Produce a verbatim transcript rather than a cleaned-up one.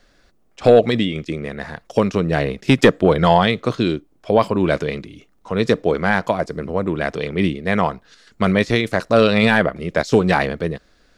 โชคไม่ดีจริงๆเนี่ยนะฮะคนส่วนใหญ่ที่เจ็บป่วยน้อยก็คือเพราะว่าเขาดูแลตัวเองดีคนที่เจ็บป่วยมากก็อาจจะเป็นเพราะว่าดูแลตัวเองไม่ดีแน่นอนมันไม่ใช่แฟกเตอร์ง่ายๆแบบนี้แต่ส่วนใหญ่มันเป็นอย่าง